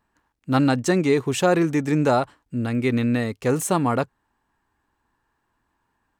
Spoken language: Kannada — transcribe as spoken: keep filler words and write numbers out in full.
ನನ್ನಜ್ಜಂಗೆ ಹುಷಾರಿಲ್ದಿದ್ರಿಂದ ನಂಗೆ ನೆನ್ನೆ ಕೆಲ್ಸ ಮಾಡಕ್